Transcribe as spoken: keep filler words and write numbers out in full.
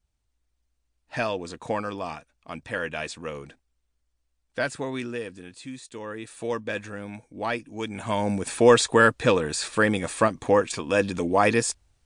Hell was a corner lot on Paradise Road. That's where we lived, in a two-story, four-bedroom, white wooden home with four square pillars framing a front porch that led to the widest,